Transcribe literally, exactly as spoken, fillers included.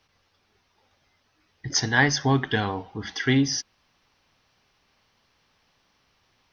It's a nice walk though, with trees.